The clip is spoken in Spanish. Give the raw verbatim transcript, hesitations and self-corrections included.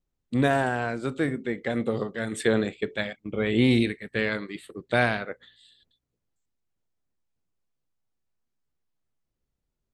Nah, yo te, te canto canciones que te hagan reír, que te hagan disfrutar.